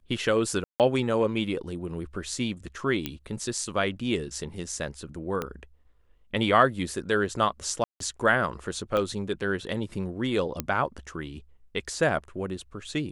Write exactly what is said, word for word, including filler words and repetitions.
He shows that all we know immediately when we perceive the tree consists of ideas in his sense of the word, and he argues that there is not the slightest ground for supposing that there is anything real about the tree except what is perceived.